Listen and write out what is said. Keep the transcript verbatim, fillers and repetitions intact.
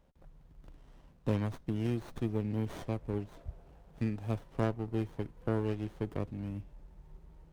They must be used to the new shepherds, and have probably for already forgotten me.